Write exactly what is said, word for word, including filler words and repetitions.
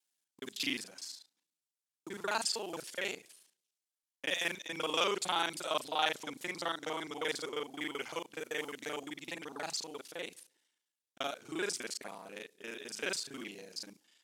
with Jesus. We wrestle with faith. And in the low times of life, when things aren't going the ways that we would hope that they would go, we begin to wrestle with faith. Uh, who is this God? Is this who he is? And